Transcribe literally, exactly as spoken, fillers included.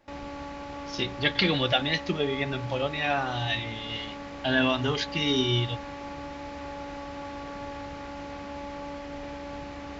Sí, yo es que como también estuve viviendo en Polonia, eh, a Lewandowski lo-